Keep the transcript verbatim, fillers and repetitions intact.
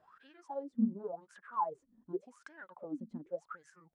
Peter saw his room in surprise as he stared across the Chatra's prison.